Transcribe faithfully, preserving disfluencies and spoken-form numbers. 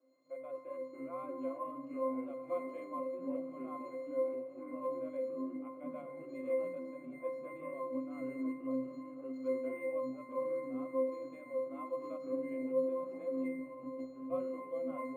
Κατά censurarea da parte Partito Comunale Veselinu, a kada umiremo da se mi veselimo ako narod veselimo zato što znamo gdje idemo, znamo šta smo učinili na zemlji, baš oko nas